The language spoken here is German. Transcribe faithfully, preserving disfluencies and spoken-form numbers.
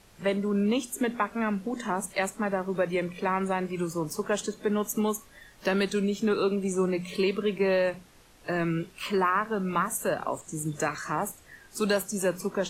wenn du nichts mit Backen am Hut hast, erstmal darüber dir im Klaren sein, wie du so einen Zuckerstift benutzen musst, damit du nicht nur irgendwie so eine klebrige, ähm, klare Masse auf diesem Dach hast, so dass dieser Zuckerstift